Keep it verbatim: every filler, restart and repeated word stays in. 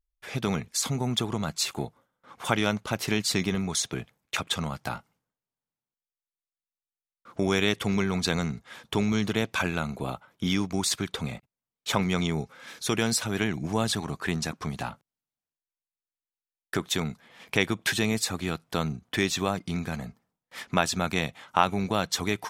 회동을 성공적으로 마치고 화려한 파티를 즐기는 모습을 겹쳐놓았다. 오엘의 동물농장은 동물들의 반란과 이유 모습을 통해 혁명 이후 소련 사회를 우화적으로 그린 작품이다. 극중 계급투쟁의 적이었던 돼지와 인간은 마지막에 아군과 적의 국